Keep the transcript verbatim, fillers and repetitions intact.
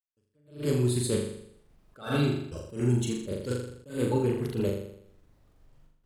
మూసేశాడు. కానీ అప్పటి నుంచి పెద్ద ఏవో వినపడుతున్నాయి.